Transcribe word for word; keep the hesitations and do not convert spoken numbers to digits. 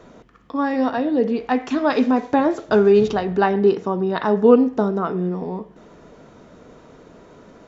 Oh my god, are you legit? I cannot. If my parents arrange like blind date for me, I won't turn up, you know.